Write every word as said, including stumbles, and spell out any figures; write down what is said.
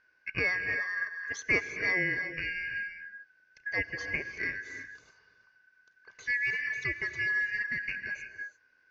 Activities of